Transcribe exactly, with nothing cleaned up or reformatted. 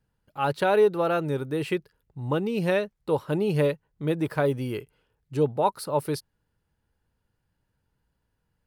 आचार्य द्वारा निर्देशित मनी है तो हनी है में दिखाई दिए, जो बॉक्स ऑफ़िस